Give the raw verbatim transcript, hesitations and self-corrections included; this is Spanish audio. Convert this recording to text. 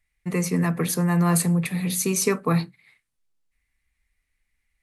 Si una persona no hace mucho ejercicio, pues